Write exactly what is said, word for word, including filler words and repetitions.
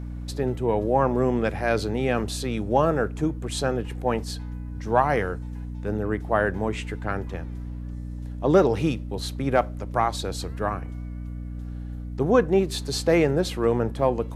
into a warm room that has an E M C one or two percentage points drier than the required moisture content. A little heat will speed up the process of drying. The wood needs to stay in this room until the